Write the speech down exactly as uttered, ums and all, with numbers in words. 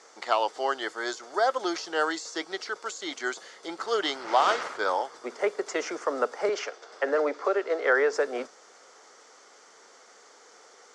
in California for his revolutionary signature procedures, including live fill. We take the tissue from the patient, and then we put it in areas that need